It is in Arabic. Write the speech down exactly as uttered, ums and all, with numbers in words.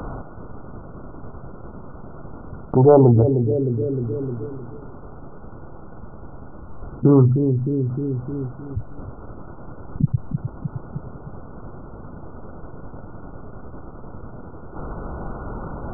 جامد ده.